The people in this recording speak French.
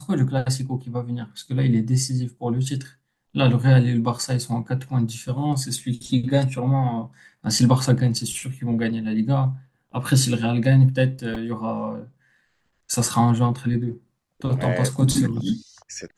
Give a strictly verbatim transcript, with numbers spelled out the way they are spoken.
trop du Classico qui va venir, parce que là, il est décisif pour le titre. Là, le Real et le Barça, ils sont en quatre points de différence. C'est celui qui gagne sûrement. euh, enfin, si le Barça gagne, c'est sûr qu'ils vont gagner la Liga. Après, si le Real gagne, peut-être euh, il y aura, ça sera un jeu entre les deux. Toi, t'en Ouais, penses quoi de ce match? c'est